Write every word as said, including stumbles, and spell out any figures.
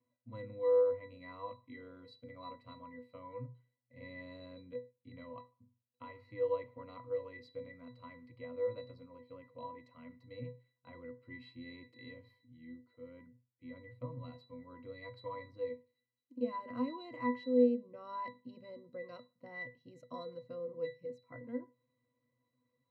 when we're hanging out, you're spending a lot of time on your phone, and, you know, I feel like we're not really spending that time together. That doesn't really feel like quality time to me. I would appreciate if you could be on your phone less when we're doing X, Y, and Z. Yeah, and I would actually not even bring up that he's on the phone with his partner.